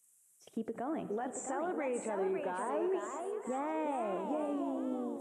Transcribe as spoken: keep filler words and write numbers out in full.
to keep it going. Let's keep it celebrate going. each other, you guys. Yay! Yay!